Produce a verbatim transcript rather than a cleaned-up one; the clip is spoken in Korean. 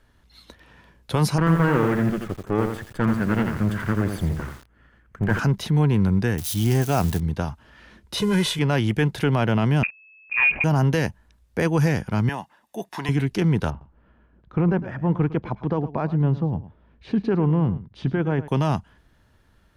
전 사람과의 어울림도 좋고 직장 생활을 나름 잘하고 있습니다. 근데 한 팀원이 있는데 이해가 안 됩니다. 팀 회식이나 이벤트를 마련하면 이건 안 돼, 빼고 해 라며 꼭 분위기를 깹니다. 그런데 매번 그렇게 바쁘다고 빠지면서 실제로는 집에 가 있거나